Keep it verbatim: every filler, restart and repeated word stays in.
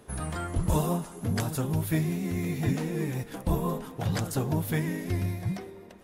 我我走飛，我我走飛。